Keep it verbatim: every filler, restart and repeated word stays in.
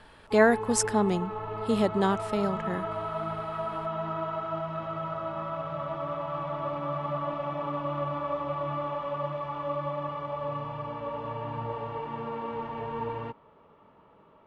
Eric was coming. He had not failed her.